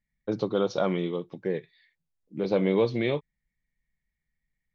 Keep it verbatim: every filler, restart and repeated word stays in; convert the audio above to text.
esto que los amigos, porque los amigos míos